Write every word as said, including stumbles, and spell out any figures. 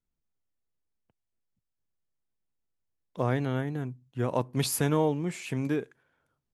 Aynen aynen. Ya altmış sene olmuş şimdi.